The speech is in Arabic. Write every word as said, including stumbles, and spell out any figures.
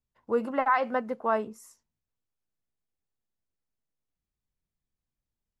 ويجيب لي عائد مادي كويس.